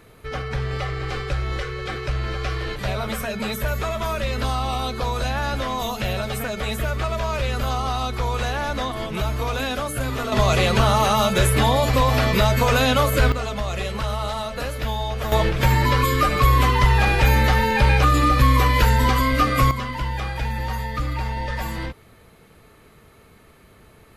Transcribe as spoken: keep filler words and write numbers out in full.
Ela me sede, senta morena, coleno. Ela me sede, senta morena, coleno. Na coleno sempre la morena, desmonto. Na coleno sempre la morena, desmonto.